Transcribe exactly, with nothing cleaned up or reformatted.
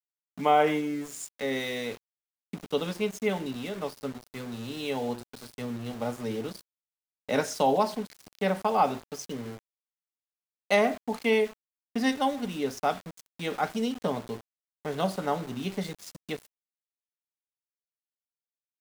Mas é, toda vez que a gente se reunia, nossos amigos se reuniam, outras pessoas se reuniam, brasileiros, era só o assunto que era falado. Tipo assim, é porque, principalmente na Hungria, sabe? Aqui nem tanto. Mas, nossa, na Hungria que a gente se sentia